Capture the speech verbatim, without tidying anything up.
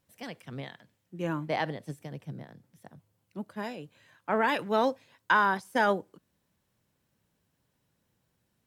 it's going to come in. Yeah. The evidence is going to come in. So. Okay. All right. Well, uh, so